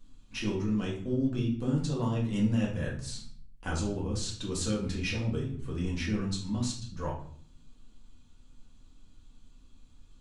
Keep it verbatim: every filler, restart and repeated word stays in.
Children may all be burnt alive in their beds, as all of us to a certainty shall be, for the insurance must drop.